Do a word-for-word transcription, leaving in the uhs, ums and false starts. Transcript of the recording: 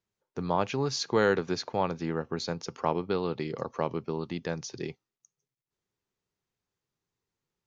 The modulus squared of this quantity represents a probability or probability density.